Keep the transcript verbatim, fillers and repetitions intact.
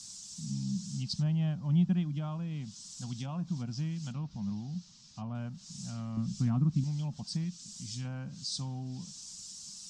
Nicméně oni tedy udělali, nebo dělali tu verzi Medal of Honoru, ale uh, to jádro týmu mělo pocit, že jsou